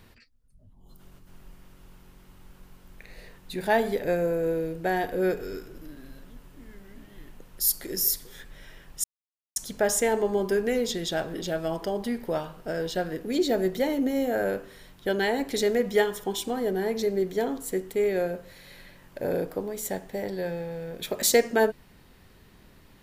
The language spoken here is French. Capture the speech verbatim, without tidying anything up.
Du rail, euh, ben, euh, ce que- ce- ce qui passait à un moment donné, j'ai- j'avais j'avais entendu quoi. Euh, j'avais, oui, j'avais bien aimé. euh, Il y en a un que j'aimais bien, franchement, il y en a un que j'aimais bien. C'était, euh, euh, comment il s'appelle euh, je crois, Chef.